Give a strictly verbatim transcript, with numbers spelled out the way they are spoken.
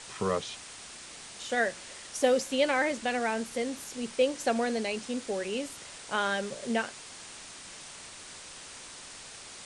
for us? Sure. So C N R has been around since, we think, somewhere in the nineteen forties. Um, not